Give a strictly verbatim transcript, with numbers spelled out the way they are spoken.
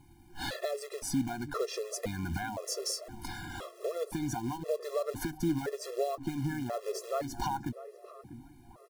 as you can see by the cushions and the balances. One of the things I love about the eleven fifty, right as you walk in here, you have this nice pocket